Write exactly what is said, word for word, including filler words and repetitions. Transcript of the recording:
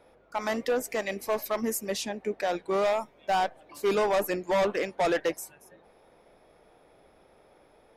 Commenters can infer from his mission to Caligula that Philo was involved in politics.